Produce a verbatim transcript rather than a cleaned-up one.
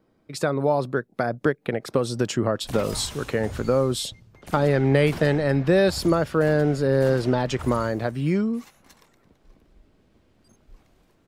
Takes down the walls brick by brick and exposes the true hearts of those. We're caring for those. I am Nathan, and this, my friends, is Magic Mind. Have you